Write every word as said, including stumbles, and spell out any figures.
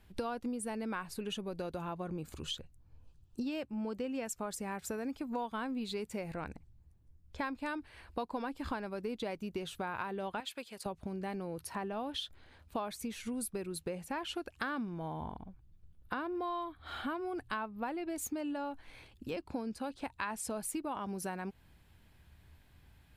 داد میزنه، محصولش رو با داد و هوار میفروشه. یه مدلی از فارسی حرف زدنه که واقعا ویژه تهرانه. کم کم با کمک خانواده جدیدش و علاقش به کتاب خوندن و تلاش، فارسیش روز به روز بهتر شد. اما اما همون اول بسم الله یه کنتاک اساسی با عمو زنم